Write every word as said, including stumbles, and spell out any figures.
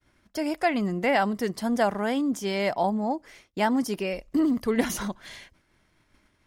갑자기 헷갈리는데 아무튼 전자레인지에 어묵 야무지게 돌려서